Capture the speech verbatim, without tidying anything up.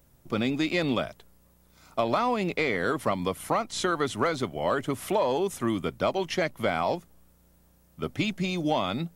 Opening the inlet, allowing air from the front service reservoir to flow through the double check valve, the P P one,